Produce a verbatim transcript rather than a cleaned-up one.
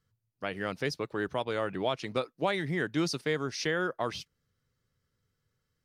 right here on Facebook, where you're probably already watching. But while you're here, do us a favor, share our